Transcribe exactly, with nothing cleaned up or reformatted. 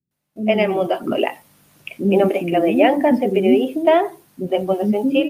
en el mundo escolar. Mi nombre es Claudia Yanca, soy periodista de Fundación Chile